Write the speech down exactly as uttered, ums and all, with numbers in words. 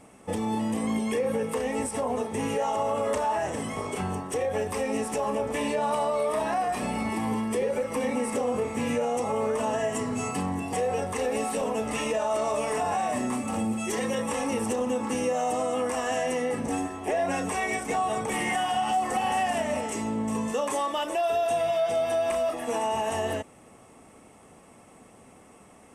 Everything is gonna be alright. Everything is gonna be alright. Everything is gonna be alright. Everything is gonna be alright. Everything is gonna be alright. Everything is gonna be alright. The woman knows.